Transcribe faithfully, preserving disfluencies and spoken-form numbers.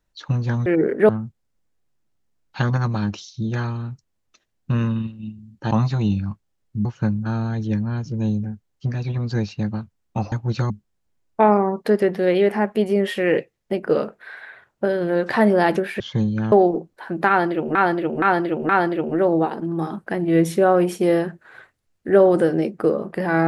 葱姜是肉，嗯，还有那个马蹄呀、嗯，白黄酒也有，牛粉啊、盐啊之类的，应该就用这些吧。哦，白胡椒，哦，对对对，因为它毕竟是那个，呃，看起来就是水呀、肉很大的那种辣的那种辣的那种辣的那种肉丸嘛，感觉需要一些肉的那个给它。